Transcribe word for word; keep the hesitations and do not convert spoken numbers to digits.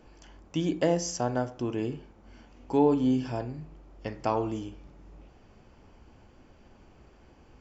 T S Sinnathuray Goh Yihan and Tao Li